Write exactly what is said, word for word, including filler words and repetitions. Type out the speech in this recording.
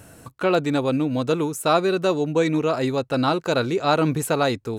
ಮಕ್ಕಳ ದಿನವನ್ನು ಮೊದಲು ಸಾವಿರದ ಒಂಬೈನೂರ ಐವತ್ತ ನಾಲ್ಕರಲ್ಲಿ ಆರಂಭಿಸಲಾಯಿತು.